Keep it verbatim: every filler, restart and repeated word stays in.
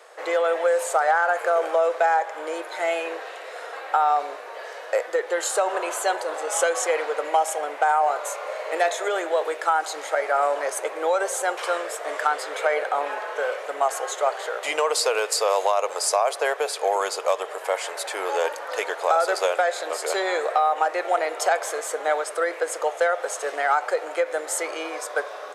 Dealing with sciatica, low back, knee pain. Um, th there's so many symptoms associated with a muscle imbalance, and that's really what we concentrate on, is ignore the symptoms and concentrate on the, the muscle structure. Do you notice that it's a lot of massage therapists, or is it other professions too that take your classes? Other professions okay. too. Um, I did one in Texas, and there was three physical therapists in there. I couldn't give them C Es, but